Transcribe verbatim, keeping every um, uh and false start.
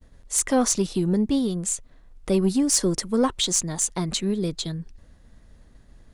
Scarcely human beings, they were useful to voluptuousness and to religion.